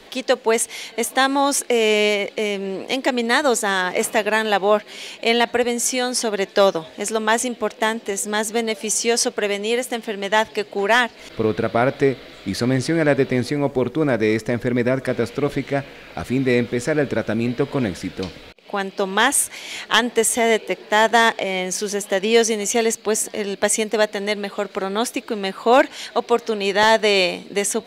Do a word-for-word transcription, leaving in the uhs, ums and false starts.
Quito, pues estamos eh, eh, encaminados a esta gran labor en la prevención, sobre todo. Es lo más importante, es más beneficioso prevenir esta enfermedad que curar. Por otra parte, hizo mención a la detención oportuna de esta enfermedad catastrófica a fin de empezar el tratamiento con éxito. Cuanto más antes sea detectada en sus estadios iniciales, pues el paciente va a tener mejor pronóstico y mejor oportunidad de, de su